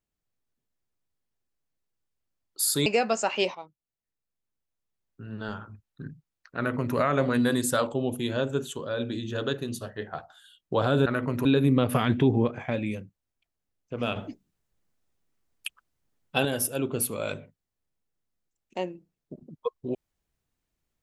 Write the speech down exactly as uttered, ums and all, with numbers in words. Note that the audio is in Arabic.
الصين. إجابة صحيحة. نعم. أنا كنت أعلم أنني سأقوم في هذا السؤال بإجابة صحيحة، وهذا أنا كنت الذي ما فعلته حاليا. تمام. أنا أسألك سؤال. أن